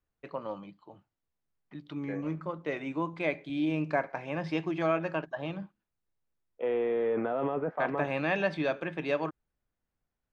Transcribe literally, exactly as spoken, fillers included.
económico. El turismo, te digo que aquí en Cartagena, ¿sí he escuchado hablar de Cartagena? Eh, nada más de fama. Cartagena es la ciudad preferida por